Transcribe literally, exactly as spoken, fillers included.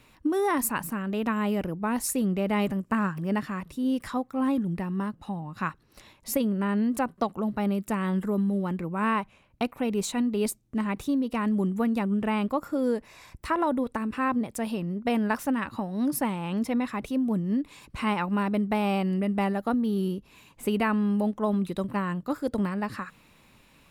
เมื่อสสารใดๆหรือว่าสิ่งใดๆต่างๆเนี่ยนะคะที่เข้าใกล้หลุมดำมากพอค่ะสิ่งนั้นจะตกลงไปในจานรวมมวลหรือว่า accretion disk นะคะที่มีการหมุนวนอย่างรุนแรงก็คือถ้าเราดูตามภาพเนี่ยจะเห็นเป็นลักษณะของแสงใช่ไหมคะที่หมุนแผ่ออกมาเป็นแบนๆแบนๆแล้วก็มีสีดำวงกลมอยู่ตรงกลางก็คือตรงนั้นแหละค่ะ